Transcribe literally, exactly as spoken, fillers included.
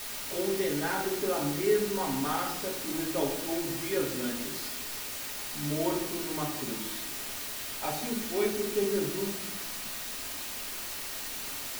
condenado pela mesma massa que o exaltou dias antes, morto numa cruz. Assim foi porque Jesus